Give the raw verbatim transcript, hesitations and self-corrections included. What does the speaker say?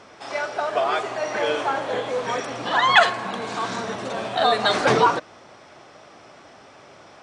Ele não pegou.